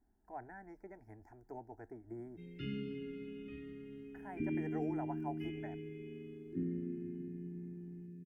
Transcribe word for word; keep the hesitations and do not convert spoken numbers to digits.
ก่อนหน้านี้ก็ยังเห็นทำตัวปกติดีใครจะไปรู้ล่ะว่าเขาคิดแบบ